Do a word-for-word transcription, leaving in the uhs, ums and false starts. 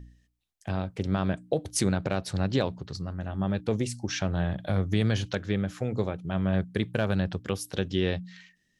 keď máme opciu na prácu na diaľku, to znamená, máme to vyskúšané, vieme, že tak vieme fungovať, máme pripravené to prostredie